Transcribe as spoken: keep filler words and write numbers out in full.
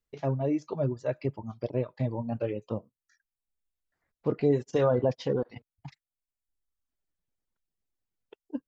a una disco me gusta que pongan perreo, que pongan reggaetón, porque se baila chévere.